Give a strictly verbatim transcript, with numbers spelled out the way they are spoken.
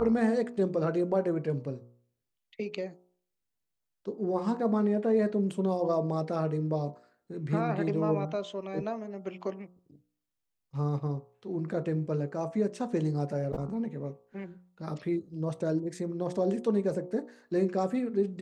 में है एक टेम्पल, हडिम्बा देवी टेम्पल, ठीक है। तो वहां का मान्यता यह है, तुम सुना होगा माता हडिम्बा, भीम हाँ की हडिम्बा जो, माता सुना है ना मैंने, बिल्कुल। हाँ हाँ, तो उनका टेम्पल है। काफी अच्छा फीलिंग आता है यार वहाँ जाने के बाद। हम्म काफी नॉस्टैल्जिक सी, नॉस्टैल्जिक तो नहीं कह सकते, लेकिन काफी